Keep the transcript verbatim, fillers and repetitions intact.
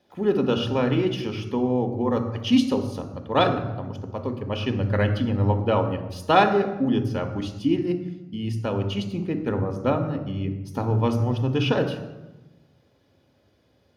К вылету дошла речь, что город очистился натурально, потому что потоки машин на карантине, на локдауне встали, улицы опустили, и стало чистенько, первозданно, и стало возможно дышать.